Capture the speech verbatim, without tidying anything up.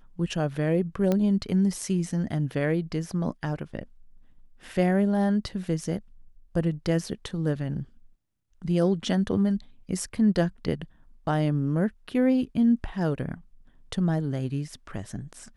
which are very brilliant in the season and very dismal out of it. Fairyland to visit, but a desert to live in. The old gentleman is conducted by a Mercury in powder to my lady's presence.